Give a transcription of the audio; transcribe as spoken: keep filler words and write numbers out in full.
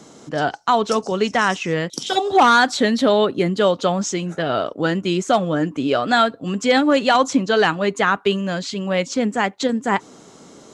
的澳洲国立大学中华全球研究中心的文迪宋文迪哦。那我们今天会邀请这两位嘉宾呢，是因为现在正在